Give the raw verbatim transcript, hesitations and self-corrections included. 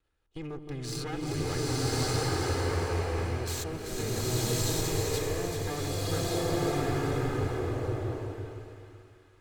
He looked exactly like the man. And something his body trembled.